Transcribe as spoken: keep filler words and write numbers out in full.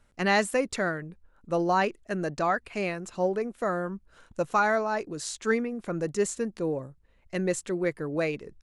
And as they turned, the light in the dark hands holding firm, the firelight was streaming from the distant door, and Mister Wicker waited.